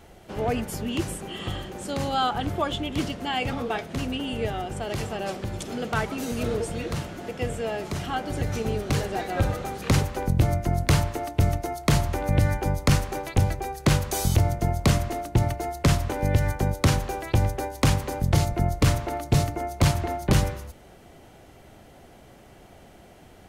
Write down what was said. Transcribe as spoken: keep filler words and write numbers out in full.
Void sweets. So uh, unfortunately जितना आएगा मैं बैटरी में ही uh, सारा का सारा मतलब बैटरी लूँगी मोस्टली बिकॉज uh, खा तो सकती नहीं उतना ज़्यादा.